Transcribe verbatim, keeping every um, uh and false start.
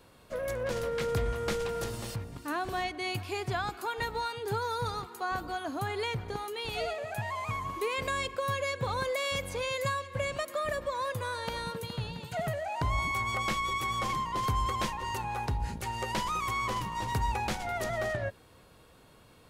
আমায় দেখে যখন বন্ধু পাগল হইলে তুমি, বিনয় করে বলেছিলাম প্রেম করব না আমি।